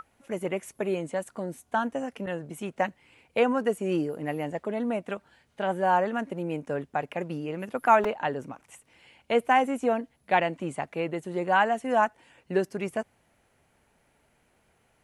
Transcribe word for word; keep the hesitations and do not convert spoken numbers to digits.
ofrecer experiencias constantes a quienes nos visitan, hemos decidido, en alianza con el Metro, trasladar el mantenimiento del Parque Arví y el Metrocable a los martes. Esta decisión garantiza que desde su llegada a la ciudad, los turistas